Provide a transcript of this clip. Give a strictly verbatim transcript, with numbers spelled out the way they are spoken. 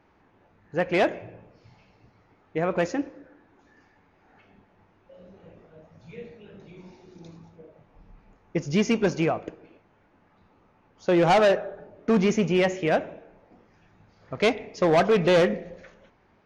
Is that clear? You have a question? It's G C plus G opt. So you have a two G C G S here. Okay. So what we did,